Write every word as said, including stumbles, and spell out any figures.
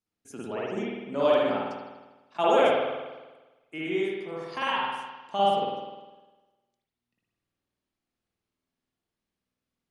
this is likely? No, I do not. However, it is perhaps possible